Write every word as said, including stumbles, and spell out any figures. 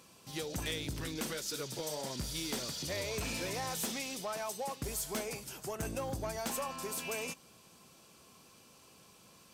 Yo, A, bring the rest of the bomb, yeah. Hey, they ask me why I walk this way, wanna know why I talk this way.